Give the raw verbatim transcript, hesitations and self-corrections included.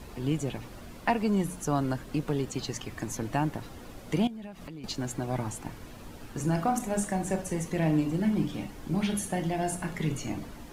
лидеров, организационных и политических консультантов, тренеров личностного роста. Знакомство с концепцией спиральной динамики может стать для вас открытием.